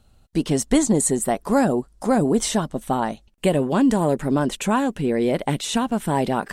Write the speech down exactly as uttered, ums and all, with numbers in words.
Because businesses that grow, grow with Shopify. Get a one dollar per month trial period at shopify dot